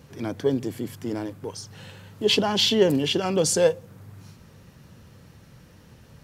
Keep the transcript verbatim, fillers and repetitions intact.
in a twenty fifteen and it bust. You shouldn't shame. You shouldn't just say,